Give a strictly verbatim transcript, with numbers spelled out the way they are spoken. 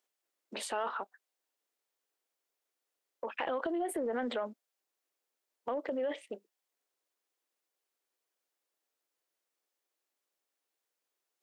بصراحة. وح- هو كان بيمثل زمان دراما، هو كان بيمثل.